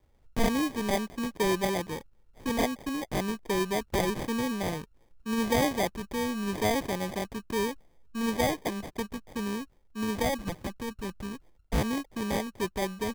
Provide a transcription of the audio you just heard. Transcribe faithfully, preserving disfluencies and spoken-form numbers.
Many financial কৰিব লাগে financial আমি কৰিব পাৰিছনে নাই নিজৰ জাতিটোৰ নিজৰ জনজাতিটোৰ নিজৰ সংস্কৃতিখিনি নিজৰ ভাষাটোৰ প্ৰতি আমি কিমান কৃতজ্ঞ